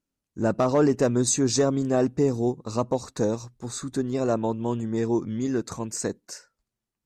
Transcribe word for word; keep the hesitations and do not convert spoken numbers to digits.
La parole est à Monsieur Germinal Peiro, rapporteur, pour soutenir l'amendement numéro mille trente-sept.